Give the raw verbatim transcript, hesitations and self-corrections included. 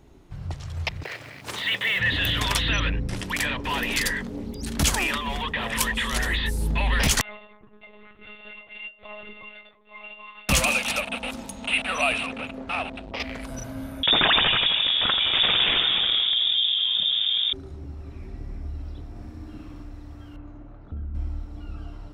C P, this is Zulu seven. We got a body here. Be on the lookout for intruders. Over. They're unacceptable. Keep your eyes open. Out.